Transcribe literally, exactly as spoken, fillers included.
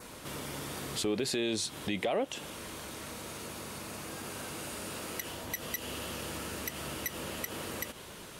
So this is the Garrett.